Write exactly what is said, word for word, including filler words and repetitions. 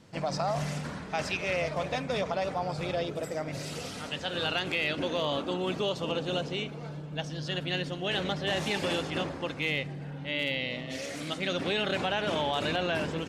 El año pasado, así que contento y ojalá que podamos seguir ahí por este camino. A pesar del arranque un poco tumultuoso, por decirlo así, las sensaciones finales son buenas, más allá del tiempo, digo, sino porque eh, me imagino que pudieron reparar o arreglar la solución.